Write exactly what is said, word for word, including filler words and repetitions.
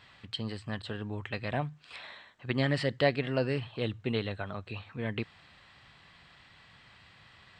Changes എന്ന് അടിച്ചൊരു ബോട്ടിലേക്ക് വരാം. ഇപ്പം ഞാൻ സെറ്റാക്കിയിട്ടുള്ളത് ഹെൽപ്പിൻ്റെയിലേക്കാണ്. ഓക്കെ, ഇവിടെ